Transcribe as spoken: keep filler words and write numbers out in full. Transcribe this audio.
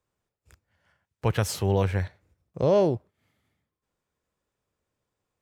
Počas súlože. Oh.